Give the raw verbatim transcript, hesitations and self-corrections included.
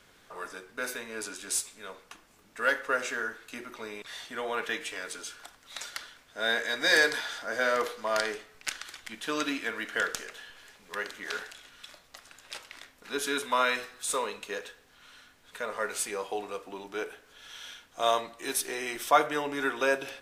Worth it. Best thing is is just, you know, direct pressure, keep it clean. You don't want to take chances. Uh, and then I have my utility and repair kit right here. This is my sewing kit. It's kind of hard to see. I'll hold it up a little bit. Um, it's a five millimeter lead